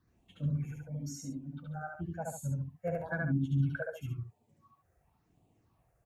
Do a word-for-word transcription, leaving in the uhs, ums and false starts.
Estamos de conhecimento na aplicação tetramente indicativa.